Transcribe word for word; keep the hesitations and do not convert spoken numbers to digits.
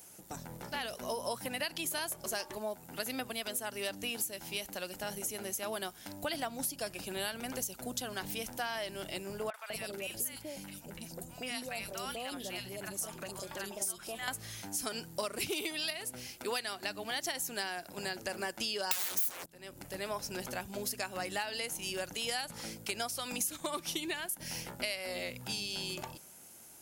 Claro, o, o generar quizás, o sea, como recién me ponía a pensar, divertirse, fiesta, lo que estabas diciendo, decía, bueno, ¿cuál es la música que generalmente se escucha en una fiesta, en un, en un lugar para divertirse? Es cumbia, es reggaetón, y la mayoría de las letras son recontra misóginas, son horribles, y bueno, la Comunacha es una, una alternativa. Ten, tenemos nuestras músicas bailables y divertidas, que no son misóginas, eh, y...